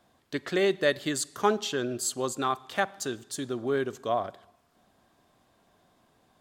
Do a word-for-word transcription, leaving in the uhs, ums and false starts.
declared that his conscience was now captive to the word of God.